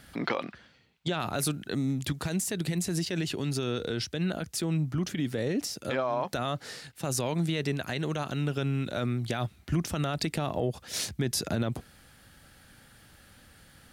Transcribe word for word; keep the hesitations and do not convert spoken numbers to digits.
kann. Ja, also ähm, du kannst ja, du kennst ja sicherlich unsere äh, Spendenaktion Blut für die Welt. Ähm, ja. Da versorgen wir den ein oder anderen ähm, ja, Blutfanatiker auch mit einer